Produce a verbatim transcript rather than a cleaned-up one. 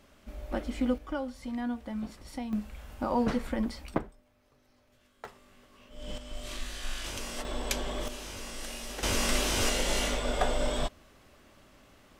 But if you look closely, none of them is the same. They're all different.